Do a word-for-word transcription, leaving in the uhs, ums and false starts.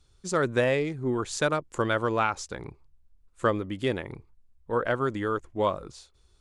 These are they who were set up from everlasting, from the beginning, or ever the earth was.